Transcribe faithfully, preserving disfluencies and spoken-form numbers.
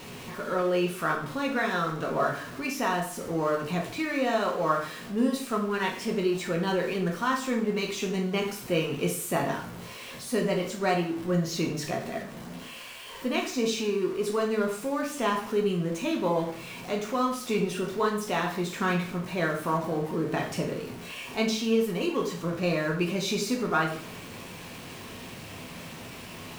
early from playground or recess or the cafeteria, or moves from one activity to another in the classroom to make sure the next thing is set up so that it's ready when the students get there. The next issue is when there are four staff cleaning the table and twelve students with one staff who's trying to prepare for a whole group activity. And she isn't able to prepare because she's supervised